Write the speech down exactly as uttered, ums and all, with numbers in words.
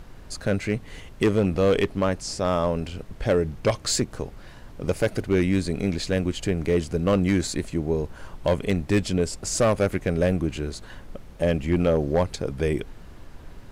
this country, even though it might sound paradoxical. The fact that we're using English language to engage the non-use, if you will, of indigenous South African languages, and you know what they